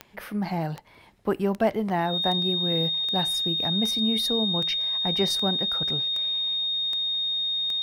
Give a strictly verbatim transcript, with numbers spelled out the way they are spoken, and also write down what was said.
from hell, but you're better now than you were last week. I'm missing you so much. I just want a cuddle.